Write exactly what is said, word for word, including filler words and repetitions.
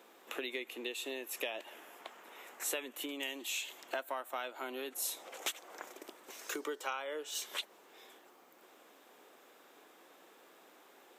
pretty good condition. It's got seventeen inch F R five hundreds, Cooper tires.